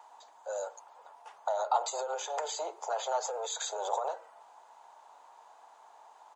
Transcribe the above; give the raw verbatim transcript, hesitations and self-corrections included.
ኣብቲ ዘሎ ሽግር ናሽናል ሰርቪስ ስለ ዝኾነ